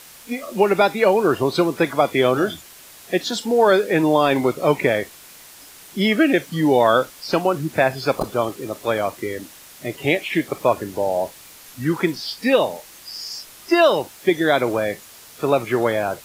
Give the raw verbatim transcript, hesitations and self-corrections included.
what about the owners? Will someone think about the owners? It's just more in line with, okay, even if you are someone who passes up a dunk in a playoff game and can't shoot the fucking ball, you can still, still figure out a way to leverage your way out.